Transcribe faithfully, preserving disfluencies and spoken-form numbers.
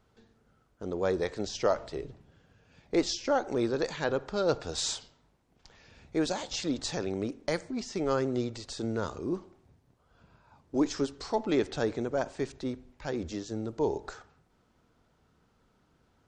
and the way they're constructed, it struck me that it had a purpose. It was actually telling me everything I needed to know, which was probably have taken about fifty pages in the book.